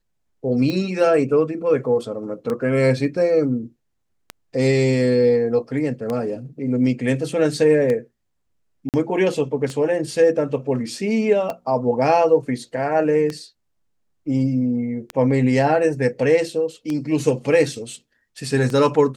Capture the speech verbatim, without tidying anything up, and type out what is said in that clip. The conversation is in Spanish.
comida y todo tipo de cosas, lo que necesiten eh, los clientes, vaya. Y los- mis clientes suelen ser muy curiosos porque suelen ser tanto policía, abogados, fiscales y familiares de presos, incluso presos, si se les da la oportunidad